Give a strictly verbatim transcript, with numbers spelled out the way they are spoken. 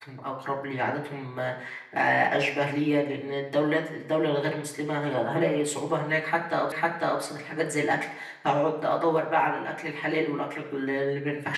أقرب لي، عاداتهم آه، أشبه ليا، لأن الدولات الدولة الغير مسلمة هلاقي صعوبة هناك، حتى حتى أبسط الحاجات زي الأكل. هقعد أدور بقى على الأكل الحلال والأكل اللي ما ينفعش